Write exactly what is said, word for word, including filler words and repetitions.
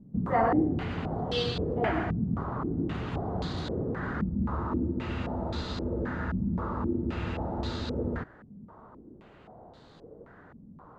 seven, eight, ten.